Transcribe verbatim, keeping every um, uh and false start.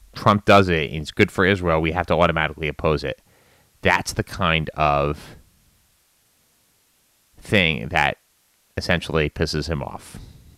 Trump does it and it's good for Israel, we have to automatically oppose it. That's the kind of thing that essentially pisses him off.